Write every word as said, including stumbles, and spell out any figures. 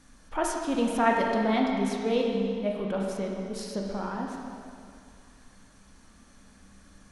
Prosecuting side that demanded this reading, Nekhludoff said with surprise.